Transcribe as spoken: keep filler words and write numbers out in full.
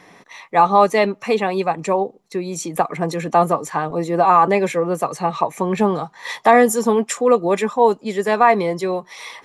然后再配上一碗粥，就一起早上就是当早餐。我就觉得啊，那个时候的早餐好丰盛啊。但是自从出了国之后，一直在外面就